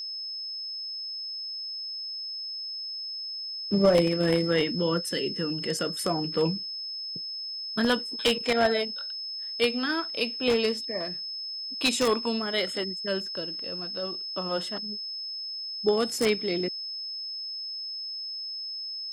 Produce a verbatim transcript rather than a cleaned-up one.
वही वही वही, बहुत सही थे उनके सब सॉन्ग तो। मतलब एक के बाद एक। एक ना, एक प्लेलिस्ट है किशोर कुमार एसेंशियल्स करके, मतलब अ, शायद बहुत सही प्लेलिस्ट।